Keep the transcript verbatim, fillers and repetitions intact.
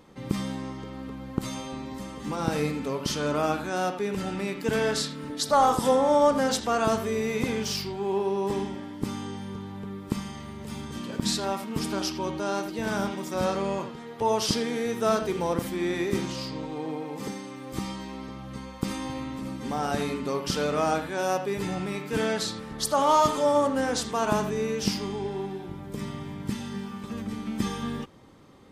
Μα είναι το ξέρω αγάπη μου μικρές σταγόνες παραδείσου και ξάφνου στα σκοτάδια μου θαρώ πως είδα τη μορφή σου. Μα είναι το ξέρω αγάπη μου μικρές σταγόνες παραδείσου